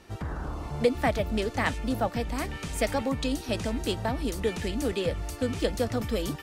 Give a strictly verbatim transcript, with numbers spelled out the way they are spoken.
Bến phà Rạch Miễu tạm đi vào khai thác sẽ có bố trí hệ thống biển báo hiệu đường thủy nội địa, hướng dẫn giao thông thủy